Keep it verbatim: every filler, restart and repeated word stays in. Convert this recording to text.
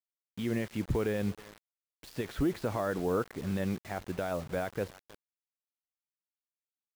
even if you put in six weeks of hard work and then have to dial it back, that's